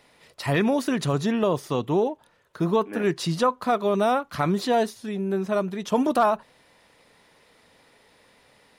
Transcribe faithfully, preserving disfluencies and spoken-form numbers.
잘못을 저질렀어도 그것들을 네. 지적하거나 감시할 수 있는 사람들이 전부 다